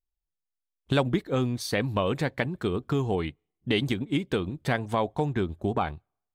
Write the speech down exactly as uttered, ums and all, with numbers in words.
Lòng biết ơn sẽ mở ra cánh cửa cơ hội để những ý tưởng tràn vào con đường của bạn.